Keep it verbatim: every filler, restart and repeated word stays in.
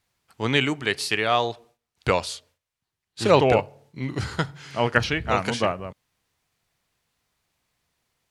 Вони люблять серіал «Пес». Серіал «Пес». Алкаши? А, Алкаши. Ну да, да.